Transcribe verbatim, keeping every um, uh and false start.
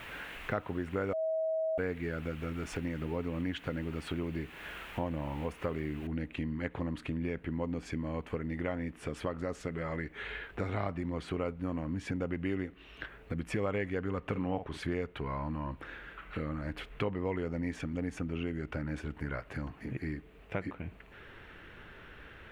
kako bi izgledala regija da, da, da se nije dogodilo ništa, nego da su ljudi ono, ostali u nekim ekonomskim lijepim odnosima, otvorenih granica, svak za sebe, ali da radimo, suradnju, ono, mislim da bi bili, da bi cijela regija bila trn u oku svijetu, a ono, ono eto, to bi volio da nisam, da nisam doživio taj nesretni rat, jel? I, i, Tako je.